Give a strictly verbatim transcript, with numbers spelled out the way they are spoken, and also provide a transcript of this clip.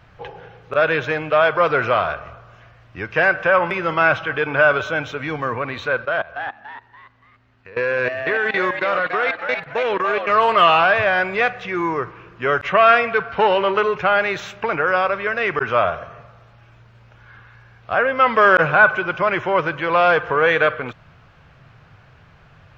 that is in thy brother's eye. You can't tell me the Master didn't have a sense of humor when he said that. Uh, here you've got a great big boulder in your own eye, and yet you're, you're trying to pull a little tiny splinter out of your neighbor's eye. I remember after the twenty-fourth of July parade up in